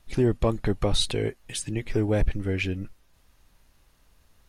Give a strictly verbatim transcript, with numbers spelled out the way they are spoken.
Nuclear Bunker Buster is the nuclear weapon version.